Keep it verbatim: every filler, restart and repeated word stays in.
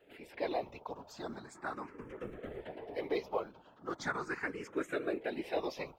fiscal anticorrupción del Estado. En béisbol, los Charros de Jalisco están mentalizados en